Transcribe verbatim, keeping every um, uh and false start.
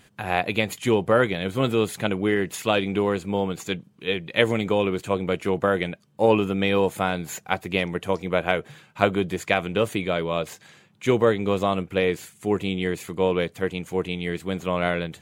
uh, against Joe Bergen. It was one of those kind of weird sliding doors moments that uh, everyone in Galway was talking about Joe Bergen. All of the Mayo fans at the game were talking about how, how good this Gavin Duffy guy was. Joe Bergen goes on and plays fourteen years for Galway, thirteen, fourteen years, wins an All-Ireland,